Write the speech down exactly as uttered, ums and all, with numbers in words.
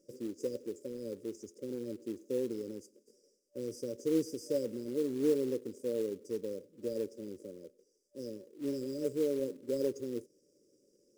Matthew chapter five, verses twenty-one through thirty. And as, as uh, Teresa said, man, we're really looking forward to the Gather twenty-five. Uh, you know, when I hear what Gather twenty-five